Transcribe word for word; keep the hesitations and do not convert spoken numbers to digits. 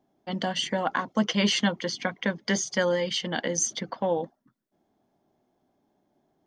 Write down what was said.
Industrial application of destructive distillation is to coal.